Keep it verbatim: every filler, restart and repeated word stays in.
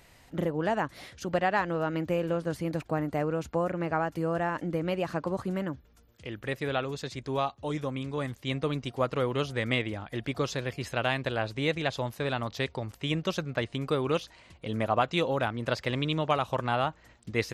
regulada. Superará nuevamente los doscientos cuarenta euros por megavatio hora de media. Jacobo Jimeno. El precio de la luz se sitúa hoy domingo en ciento veinticuatro euros de media. El pico se registrará entre las diez y las once de la noche con ciento setenta y cinco euros el megavatio hora, mientras que el mínimo para la jornada de